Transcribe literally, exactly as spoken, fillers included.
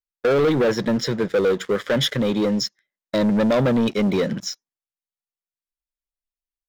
Early residents of the village were French Canadians and Menominee Indians.